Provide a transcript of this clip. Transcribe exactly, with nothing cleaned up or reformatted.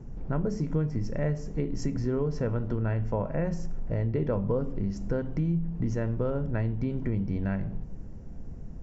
Number sequence is S eight six zero seven two nine four S and date of birth is thirtieth December nineteen twenty-nine.